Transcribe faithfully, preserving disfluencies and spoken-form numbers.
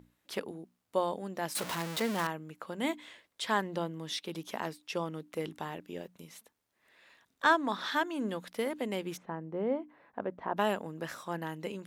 که او با اون دست و پنجه نرم میکنه چندان مشکلی که از جان و دل بر بیاد نیست. اما همین نکته به نویسنده و به تبع اون به خواننده این